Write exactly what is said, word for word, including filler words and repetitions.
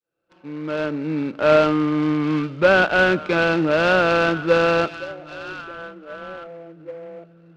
من أنبأك هذا